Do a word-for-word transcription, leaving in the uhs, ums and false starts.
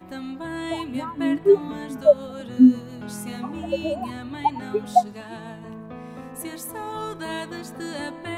Também me apertam as dores se a minha mãe não chegar, se as saudades te apertam.